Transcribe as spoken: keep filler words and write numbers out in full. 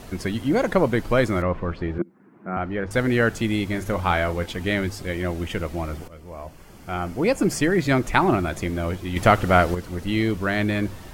And so you, you had a couple big plays in that oh four season. Um, you had a seventy yard T D against Ohio, which again was, you know, we should have won as, as well. Um, we had some serious young talent on that team, though. You talked about with with you, Brandon.